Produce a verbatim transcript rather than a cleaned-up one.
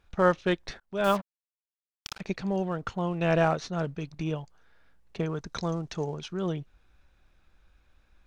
Perfect. Well, I could come over and clone that out. It's not a big deal. Okay, with the clone tool, it's really